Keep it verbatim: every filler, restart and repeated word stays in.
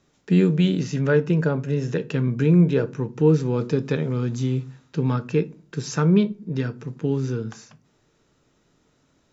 P U B is inviting companies that can bring their proposed water technology to market to submit their proposals.